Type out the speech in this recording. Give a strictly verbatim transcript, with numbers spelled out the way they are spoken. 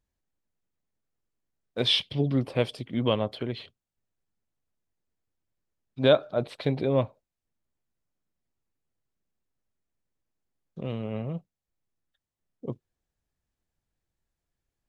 Es sprudelt heftig über, natürlich. Ja, als Kind immer. Mhm.